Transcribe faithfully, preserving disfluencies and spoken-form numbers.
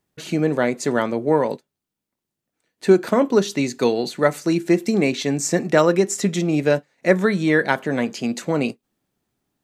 human rights around the world. To accomplish these goals, roughly fifty nations sent delegates to Geneva every year after nineteen twenty.